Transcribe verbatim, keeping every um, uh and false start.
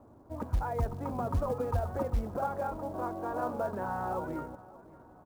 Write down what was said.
ayatima sobela baby mpaka kupakalamba nawe